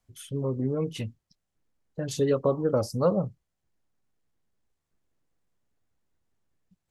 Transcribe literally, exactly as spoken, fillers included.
Şunu bilmiyorum ki. Her şey yapabilir aslında da.